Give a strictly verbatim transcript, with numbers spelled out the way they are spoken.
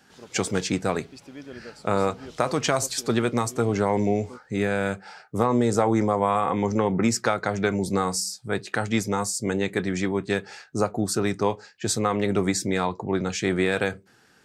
čo sme čítali. Táto časť stodevätnásteho žalmu je veľmi zaujímavá a možno blízka každému z nás. Veď každý z nás sme niekedy v živote zakúsili to, že sa nám niekto vysmial kvôli našej viere.